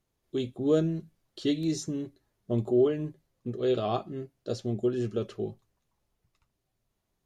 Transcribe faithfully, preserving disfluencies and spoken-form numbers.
Uiguren, Kirgisen, Mongolen und Oiraten das mongolische Plateau.